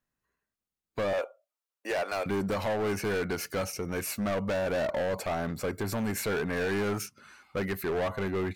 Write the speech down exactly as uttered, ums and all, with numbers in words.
But yeah, no, dude, the hallways here are disgusting. They smell bad at all times. Like, there's only certain areas. Like, if you're walking to go